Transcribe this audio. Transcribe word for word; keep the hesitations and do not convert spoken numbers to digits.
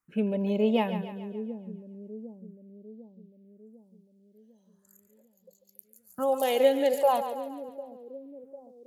พิมพ์วันนี้หรือยังรู้ไหมเรื่องนั้นกลาย